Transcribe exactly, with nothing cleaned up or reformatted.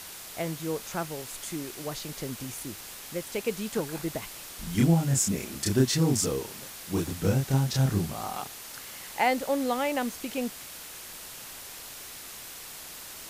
and your travels to Washington, D C. Let's take a detour. We'll be back. You are listening to The Chill Zone with Bertha Charuma. And online, I'm speaking